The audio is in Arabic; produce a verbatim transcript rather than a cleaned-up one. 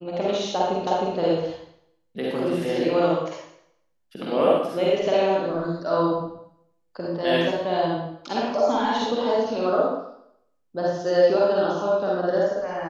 ما كملش ساعتين ساعتين تلاتة. اللي كنت كنت في فين؟ الإمارات. في الإمارات؟ بقيت أسافر على الإمارات أو كنت حلو. مسافرة. أنا كنت أصلا عايشة طول حياتي في الإمارات، بس في واحدة من أصحابي بتوع المدرسة